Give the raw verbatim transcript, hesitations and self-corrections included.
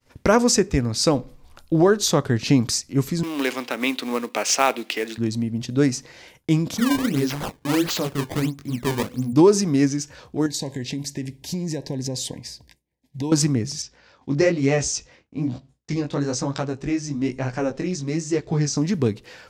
Para você ter noção, o World Soccer Champs, eu fiz um levantamento no ano passado, que é de dois mil e vinte e dois, em quinze meses, o World Soccer Champs, em, em doze meses, o World Soccer Champs teve quinze atualizações. doze meses. O D L S em, tem atualização a cada, treze, a cada três meses e é correção de bug.